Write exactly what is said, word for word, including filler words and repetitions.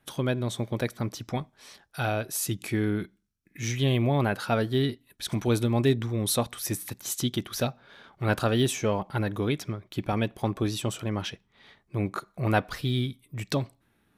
te remettre dans son contexte un petit point, heu, c'est que Julien et moi, on a travaillé parce qu'on pourrait se demander d'où on sort toutes ces statistiques et tout ça. On a travaillé sur un algorithme qui permet de prendre position sur les marchés. Donc on a pris du temps